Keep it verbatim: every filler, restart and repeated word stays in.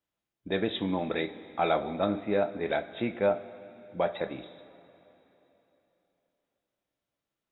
Debe su nombre a la abundancia de la "Chica Baccharis".